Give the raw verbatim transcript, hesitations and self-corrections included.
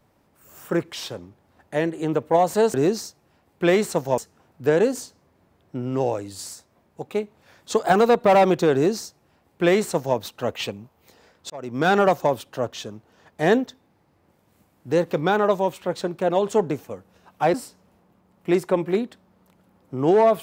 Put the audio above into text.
friction, and in the process there is place of observation, there is noise. Okay. So, another parameter is place of obstruction, sorry manner of obstruction, and their manner of obstruction can also differ. I please complete. No